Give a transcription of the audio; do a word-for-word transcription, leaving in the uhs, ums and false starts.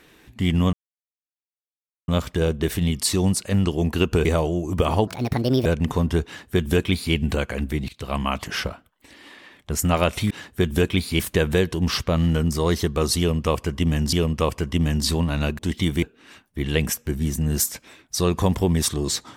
die nur nach der Definitionsänderung Grippe W H O überhaupt eine Pandemie werden konnte, wird wirklich jeden Tag ein wenig dramatischer. Das Narrativ wird wirklich der weltumspannenden Seuche basierend auf der Dimension, auf der Dimension einer durch die W H O, wie längst bewiesen ist, soll kompromisslos